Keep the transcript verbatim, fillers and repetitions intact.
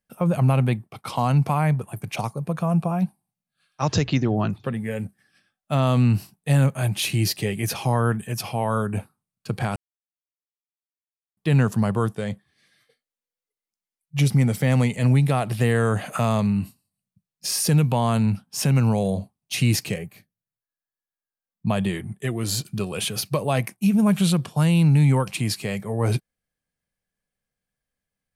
I'm not a big pecan pie, but like the chocolate pecan pie. I'll take either one. Pretty good. Um, and, and cheesecake. It's hard. It's hard to pass. Dinner for my birthday. Just me and the family. And we got their um, Cinnabon cinnamon roll cheesecake. My dude, it was delicious. But like, even like just a plain New York cheesecake or was